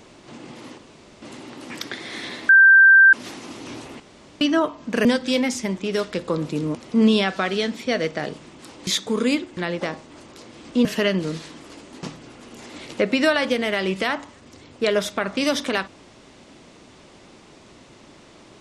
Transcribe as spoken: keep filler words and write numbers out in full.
No tiene sentido que continúe, ni apariencia de tal. Discurrir penalidad. Y referéndum. Le pido a la Generalitat y a los partidos que la